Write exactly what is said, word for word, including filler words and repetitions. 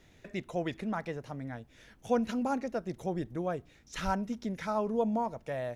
ติดโควิดขึ้นมาแกจะทำยังไงคนทั้งบ้านก็จะติดโควิดด้วยฉันที่กินข้าวร่วมหม้อกับแก